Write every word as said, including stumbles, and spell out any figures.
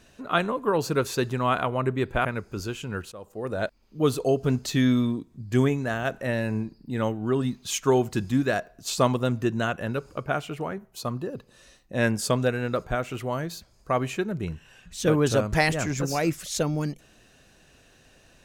I know girls that have said, you know, I, I want to be a pastor, kind of position herself for that, was open to doing that and, you know, really strove to do that. Some of them did not end up a pastor's wife. Some did. And some that ended up pastor's wives probably shouldn't have been. So but, was a um, pastor's yeah, wife someone